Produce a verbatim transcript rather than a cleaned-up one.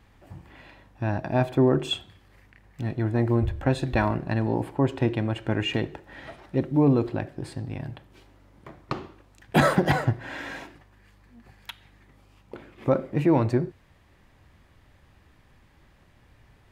Uh, afterwards, uh, you're then going to press it down, and it will of course take a much better shape. It will look like this in the end. But if you want to,